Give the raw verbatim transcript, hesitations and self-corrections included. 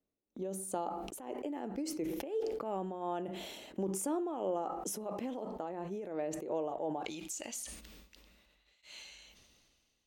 jossa sä et enää pysty feikkaamaan, mutta samalla sua pelottaa ihan hirveästi olla oma itsesi.